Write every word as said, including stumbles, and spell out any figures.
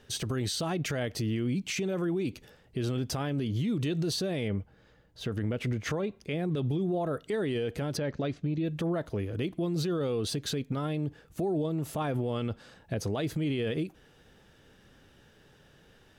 is to bring Sidetrack to you each and every week. Isn't it time that you did the same? Serving Metro Detroit and the Blue Water area, contact Life Media directly at eight one zero, six eight nine, four one five one. That's Life Media eight.